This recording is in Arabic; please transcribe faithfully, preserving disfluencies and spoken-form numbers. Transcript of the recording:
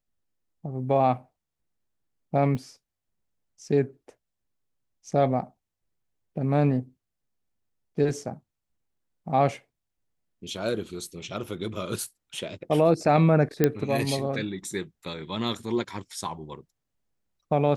أربعة، خمس، ست، سبعة، تمانية، تسعة، عشرة. مش عارف يا اسطى، مش عارف اجيبها يا اسطى، مش عارف. خلاص يا عم، أنا كسبت بقى ماشي، المرة انت دي. اللي كسبت. طيب انا هختار لك حرف صعب برضه. خلاص.